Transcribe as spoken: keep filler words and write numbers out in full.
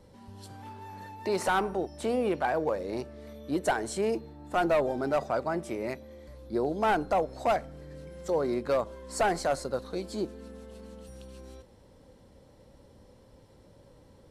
第三步，金鱼摆尾，以掌心放到我们的踝关节，由慢到快，做一个上下式的推进。